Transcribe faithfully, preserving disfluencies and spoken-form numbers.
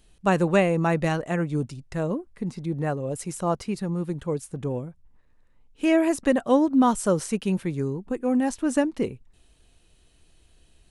"By the way, my bel erudito," continued Nello as he saw Tito moving towards the door, "here has been old Maso seeking for you, but your nest was empty."